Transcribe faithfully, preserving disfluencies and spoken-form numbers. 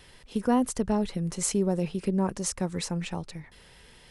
He glanced about him to see whether he could not discover some shelter.